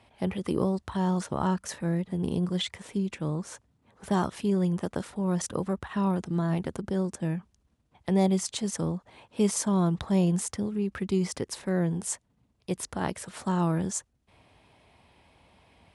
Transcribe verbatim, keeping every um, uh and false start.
enter the old piles of Oxford and the English cathedrals, without feeling that the forest overpowered the mind of the builder, and that his chisel, his saw and plane still reproduced its ferns, its spikes of flowers,